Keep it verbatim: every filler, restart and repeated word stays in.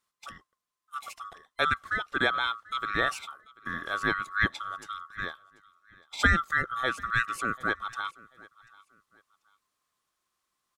And the proof for that man, even less, as it was rich. Same thing has to be the same for my time.